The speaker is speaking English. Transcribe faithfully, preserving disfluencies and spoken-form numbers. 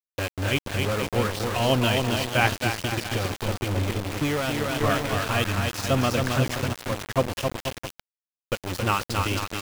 At night, I rode a horse all night as fast as he could go, hoping to get clear out of the park and hide in some other country for trouble, trouble, but it was not to be.